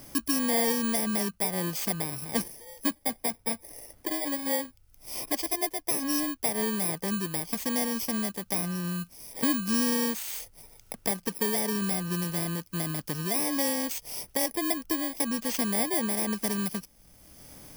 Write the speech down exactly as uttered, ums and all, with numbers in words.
Pinoy na nagtaral sa bahay. At saka natatangin yung taral natin, diba? Kasi meron siyang natatanging hugis, partikular yung na ginagamit na naturales. Pero kung nagtunan ka dito sa nada, marami pa rin nakik-